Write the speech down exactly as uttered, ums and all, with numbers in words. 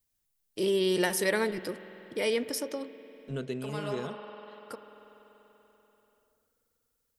y la subieron a YouTube. Y ahí empezó todo. No tenía Como ni idea. lo,